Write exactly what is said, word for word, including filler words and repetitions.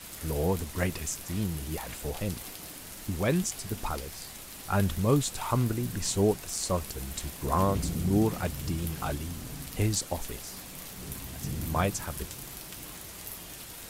nor the great esteem he had for him. He went to the palace, and most humbly besought the Sultan to grant Nur ad-Din Ali his office, that he might have it.